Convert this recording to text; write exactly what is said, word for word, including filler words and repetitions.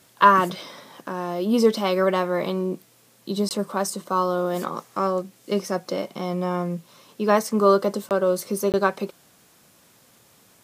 add a user tag or whatever, and you just request to follow, and I'll, I'll accept it. And um, you guys can go look at the photos because they got picked